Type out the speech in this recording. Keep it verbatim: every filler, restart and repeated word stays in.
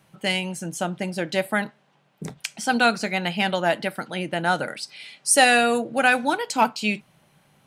things, and some things are different. Some dogs are going to handle that differently than others. So what I want to talk to you